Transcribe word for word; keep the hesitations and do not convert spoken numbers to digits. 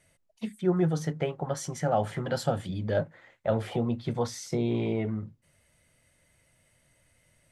Que filme você tem como assim, sei lá, o filme da sua vida? É um filme que você